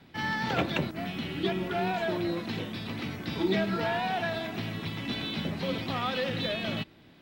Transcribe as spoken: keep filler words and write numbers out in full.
Get ready. Get ready for the party, yeah.